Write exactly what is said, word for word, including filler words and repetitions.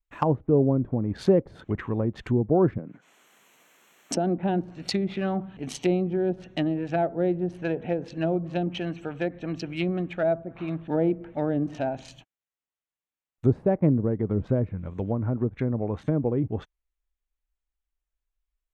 House Bill one twenty-six, which relates to abortion. It's unconstitutional, it's dangerous, and it is outrageous that it has no exemptions for victims of human trafficking, rape, or incest. The second regular session of the one hundredth General Assembly will